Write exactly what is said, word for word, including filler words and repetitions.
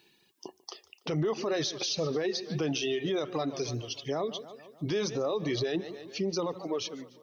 També ofereix serveis d'enginyeria de plantes industrials, des del disseny fins a la comercialització.